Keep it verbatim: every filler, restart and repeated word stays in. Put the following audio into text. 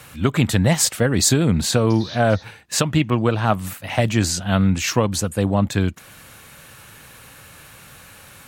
looking to nest very soon. So uh, some people will have hedges and shrubs that they want to